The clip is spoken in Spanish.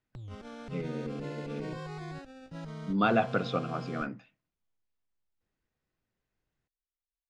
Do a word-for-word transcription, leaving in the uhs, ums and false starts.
eh, malas personas, básicamente.